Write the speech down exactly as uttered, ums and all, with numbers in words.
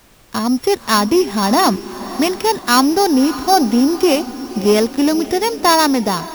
ᱟᱢ ᱪᱮᱫ ᱟᱹᱰᱤ ᱦᱟᱲᱟᱢ, ᱢᱮᱱᱠᱷᱟᱱ ᱟᱢ ᱫᱚ ᱱᱤᱛ ᱦᱚᱸ ᱫᱤᱱ ᱜᱮ ᱜᱮᱞ ᱠᱤᱞᱳᱢᱤᱴᱟᱨᱮᱢ ᱛᱟᱲᱟᱢ ᱮᱫᱟ।